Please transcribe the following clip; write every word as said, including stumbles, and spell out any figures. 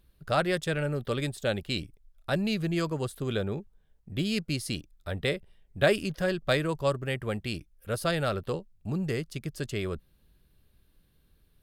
కార్యాచరణను తొలగించడానికి అన్ని వినియోగ వస్తువులను డిఇపిసి అంటే డైఈథైల్ పైరో కార్బోనేట్ వంటి రసాయనాలతో ముందే చికిత్స చేయవచ్చు.